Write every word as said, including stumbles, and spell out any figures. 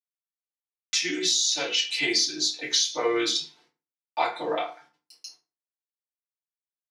Two such cases exposed Baccarat.